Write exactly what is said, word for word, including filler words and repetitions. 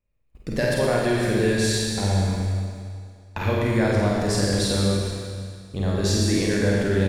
But that's what I do for this. Um, I hope you guys like this episode. You know, this is the introductory